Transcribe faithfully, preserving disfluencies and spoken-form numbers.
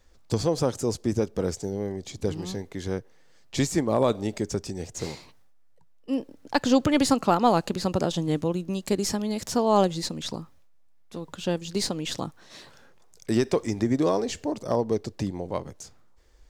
To som sa chcel spýtať presne, no mi čítaš mm. myšlenky, že či si mala dní, keď sa ti nechcelo? Akože úplne by som klamala, keby som povedala, že neboli dní, kedy sa mi nechcelo, ale vždy som išla. Takže vždy som išla. Je to individuálny šport, alebo je to tímová vec?